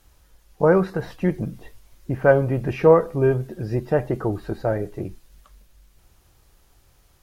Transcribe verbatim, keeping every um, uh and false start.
Whilst a student, he founded the short-lived Zetetical Society.